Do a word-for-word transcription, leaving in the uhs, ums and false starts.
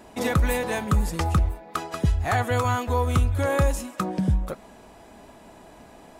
D J play the music, everyone going crazy.